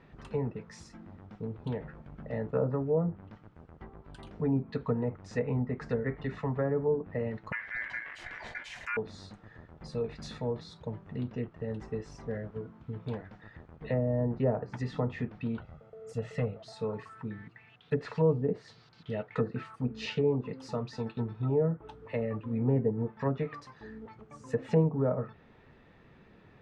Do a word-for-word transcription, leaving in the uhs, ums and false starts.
index in here. And the other one, we need to connect the index directly from variable and false. So if it's false, completed, and this variable in here. And yeah, this one should be the same. So if we let's close this, yeah, because if we change it something in here and we made a new project, the thing we are